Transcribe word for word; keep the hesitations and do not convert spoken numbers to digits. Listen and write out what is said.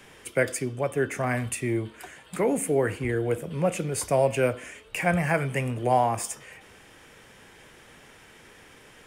respect to what they're trying to go for here, with much of nostalgia kind of having been lost